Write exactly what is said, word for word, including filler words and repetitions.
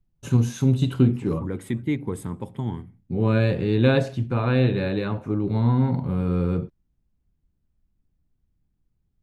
son, son petit truc, tu Il faut vois. l'accepter, quoi, c'est important, hein. Ouais, et là, ce qui paraît, elle est allée un peu loin. Euh,